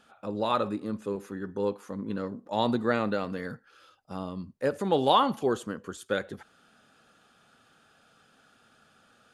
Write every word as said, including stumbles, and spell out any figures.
a lot of the info for your book from, you know, on the ground down there. Um, and from a law enforcement perspective,